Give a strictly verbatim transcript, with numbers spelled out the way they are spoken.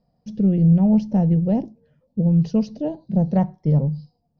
construir un nou estadi obert o amb sostre retràctil.